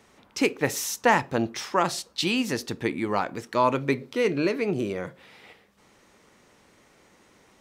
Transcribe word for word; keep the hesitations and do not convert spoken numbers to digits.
Take this step and trust Jesus to put you right with God and begin living here.